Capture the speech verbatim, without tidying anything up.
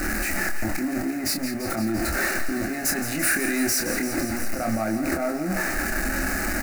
porque não tem esse deslocamento, não tem essa diferença entre o trabalho em casa